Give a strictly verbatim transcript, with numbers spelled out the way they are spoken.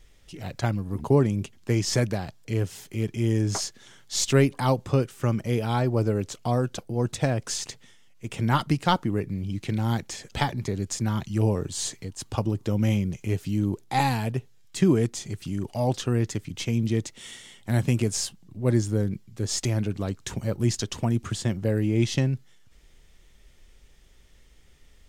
at time of recording, they said that if it is straight output from A I, whether it's art or text, it cannot be copywritten. You cannot patent it. It's not yours. It's public domain. If you add to it, if you alter it, if you change it, and I think it's, what is the the standard, like tw- at least a twenty percent variation.